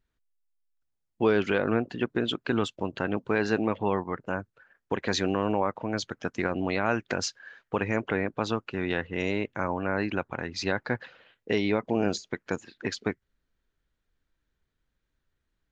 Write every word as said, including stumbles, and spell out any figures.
Pues realmente yo pienso que lo espontáneo puede ser mejor, ¿verdad? Porque así uno no va con expectativas muy altas. Por ejemplo, a mí me pasó que viajé a una isla paradisíaca e iba con expectativas